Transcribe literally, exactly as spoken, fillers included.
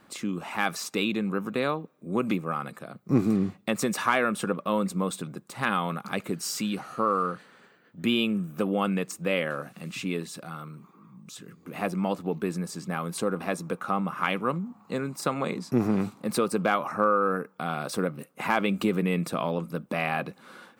to have stayed in Riverdale would be Veronica. Mm-hmm. And since Hiram sort of owns most of the town, I could see her being the one that's there, and she is um, sort of has multiple businesses now and sort of has become Hiram in some ways. Mm-hmm. And so it's about her uh, sort of having given in to all of the bad